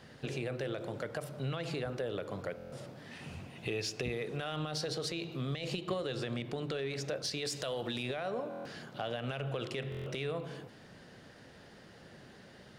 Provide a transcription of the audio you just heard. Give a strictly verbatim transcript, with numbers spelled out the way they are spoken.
el gigante de la CONCACAF. No hay gigante de la CONCACAF. Este, nada más, eso sí, México, desde mi punto de vista, sí está obligado a ganar cualquier partido.